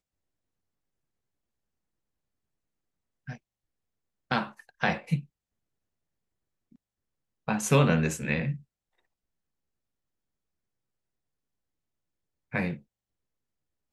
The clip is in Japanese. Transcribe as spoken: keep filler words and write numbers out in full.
はい。あ、はい。あ、そうなんですね。はい。